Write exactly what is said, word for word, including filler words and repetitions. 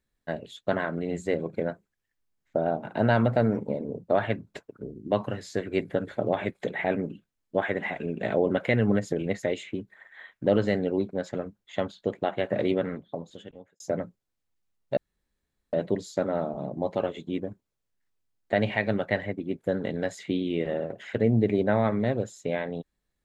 السكان عاملين ازاي وكده. فأنا عامة يعني كواحد بكره الصيف جدا، فالواحد الحال الواحد الحال أو المكان المناسب اللي نفسي أعيش فيه دولة زي النرويج مثلا. الشمس بتطلع فيها تقريبا خمستاشر يوم في السنة، آه، طول السنة مطرة شديدة. تاني حاجة المكان هادي جدا، الناس فيه فريندلي نوعا ما، بس يعني